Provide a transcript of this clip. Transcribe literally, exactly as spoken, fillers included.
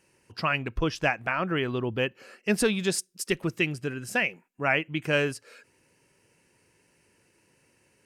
trying to push that boundary a little bit. And so you just stick with things that are the same, right? Because